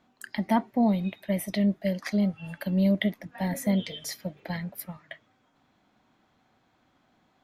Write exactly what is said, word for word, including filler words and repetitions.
At that point, President Bill Clinton commuted the sentence for bank fraud.